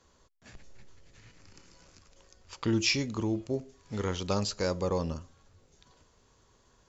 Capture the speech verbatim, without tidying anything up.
включи группу гражданская оборона